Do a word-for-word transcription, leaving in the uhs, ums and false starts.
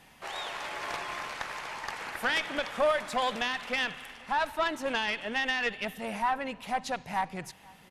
Frank McCourt told Matt Kemp, "Have fun tonight," and then added, "If they have any ketchup packets,